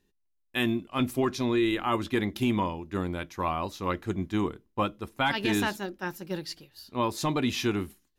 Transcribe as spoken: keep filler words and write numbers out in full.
And unfortunately, I was getting chemo during that trial, so I couldn't do it. But the fact is... I guess is, that's a that's a good excuse. Well, somebody should have